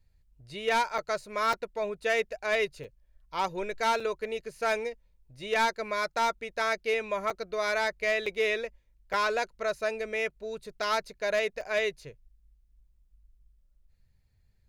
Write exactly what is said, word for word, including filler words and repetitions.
जिया अकस्मात पहुँचैत अछि आ हुनका लोकनिक सङ्ग जियाक माता पिताकेँ महक द्वारा कयल गेल कालक प्रसङ्गमे पूछताछ करैत अछि।